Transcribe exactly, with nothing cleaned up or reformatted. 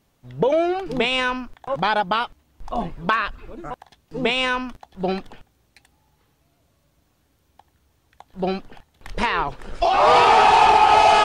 Boom, bam, bada bop, bop, bam, boom, boom, pow. Oh!